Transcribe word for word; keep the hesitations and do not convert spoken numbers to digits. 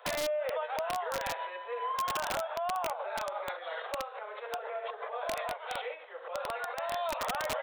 Hey, it's my mom! Your ass, is it? That's my mom! So now it's gonna be like, look, I was just looking at your butt. Shave your butt like that.